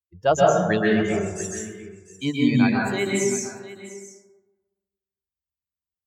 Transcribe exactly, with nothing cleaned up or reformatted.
It doesn't really exist in the United States.